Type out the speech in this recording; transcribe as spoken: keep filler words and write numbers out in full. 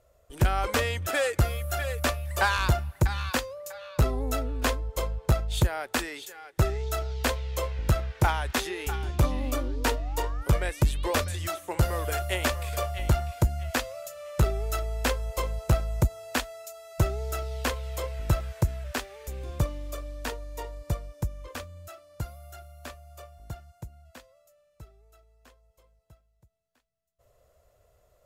You know what I mean, Pit? Ha, ha, Shanti, I G. A message brought to you from Murder Incorporated.